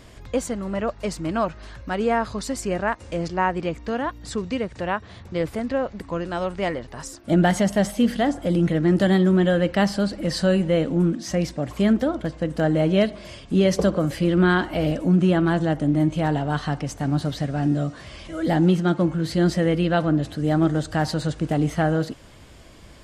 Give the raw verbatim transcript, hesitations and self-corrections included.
ese número es menor. María José Sierra es la directora, subdirectora del Centro Coordinador de Alertas. En base a estas cifras, el incremento en el número de casos es hoy de un seis por ciento respecto al de ayer, y esto confirma eh, un día más la tendencia a la baja que estamos observando. La misma conclusión se deriva cuando estudiamos los casos hospitalizados.